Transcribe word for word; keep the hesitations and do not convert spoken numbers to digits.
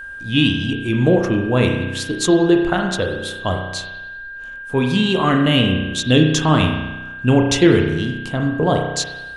Ye immortal waves that all Lepantos fight, for ye are names no time nor tyranny can blight.